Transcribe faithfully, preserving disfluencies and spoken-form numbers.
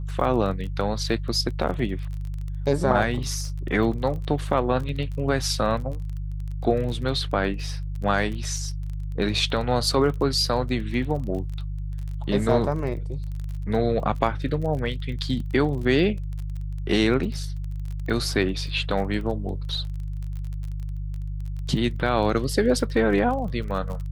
falando, então eu sei que você tá vivo. Exato. Mas eu não tô falando e nem conversando com os meus pais, mas eles estão numa sobreposição de vivo ou morto. E Exatamente. No, no, a partir do momento em que eu ver eles, eu sei se estão vivos ou mortos. Que da hora. Você viu essa teoria onde, mano?